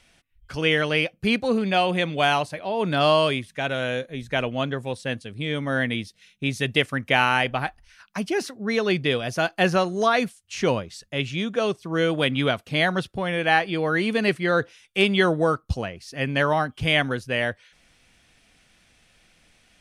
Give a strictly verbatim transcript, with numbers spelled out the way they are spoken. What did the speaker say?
Clearly, people who know him well say, "Oh no, he's got a he's got a wonderful sense of humor, and he's he's a different guy." But I just really do, as a as a life choice, as you go through when you have cameras pointed at you, or even if you're in your workplace and there aren't cameras there,